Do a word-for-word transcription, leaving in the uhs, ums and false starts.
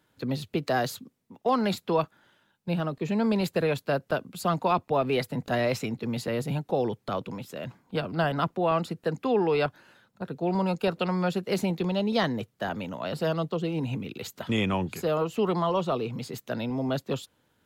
pitäisi onnistua, niin hän on kysynyt ministeriöstä, että saanko apua viestintään ja esiintymiseen ja siihen kouluttautumiseen. Ja näin apua on sitten tullut ja Kari Kulmuni on kertonut myös, että esiintyminen jännittää minua ja sehän on tosi inhimillistä. Niin onkin. Se on suurimmalla osalla ihmisistä, niin mun mielestä jos